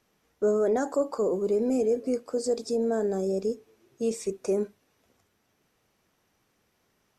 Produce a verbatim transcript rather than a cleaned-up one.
babona koko uburemere bw'ikuzo ry'Imana yari yifitemo.